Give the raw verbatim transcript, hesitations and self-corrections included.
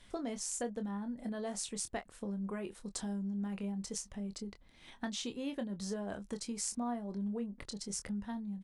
"Miss," said the man, in a less respectful and grateful tone than Maggie anticipated, and she even observed that he smiled and winked at his companion.